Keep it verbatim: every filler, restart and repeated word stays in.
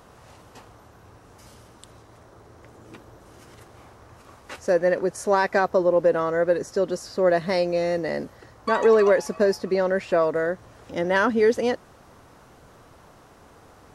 So then it would slack up a little bit on her, but it's still just sort of hanging and not really where it's supposed to be on her shoulder. And now here's Aunt